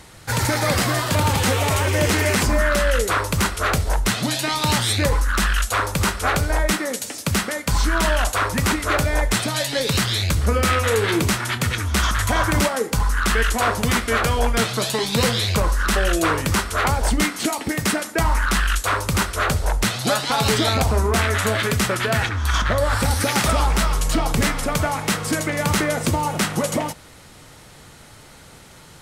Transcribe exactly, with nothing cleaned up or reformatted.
Because we've been known as the ferocious boys. As we chop into that, that's how we like to rise up into that. Chop into that. See me, I'm being smart. We're